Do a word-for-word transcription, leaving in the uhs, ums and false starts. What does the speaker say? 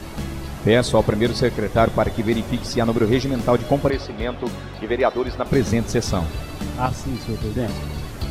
Peço ao primeiro secretário para que verifique se há número regimental de comparecimento de vereadores na presente sessão. Assim, senhor presidente.